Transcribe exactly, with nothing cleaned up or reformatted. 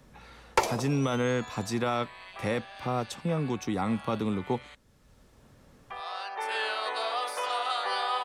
다진 마늘, 바지락, 대파, 청양고추, 양파 등을 넣고